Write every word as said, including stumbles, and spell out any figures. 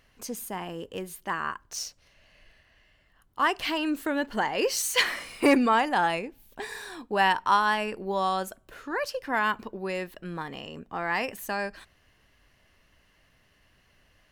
to say is that I came from a place in my life where I was pretty crap with money, all right? So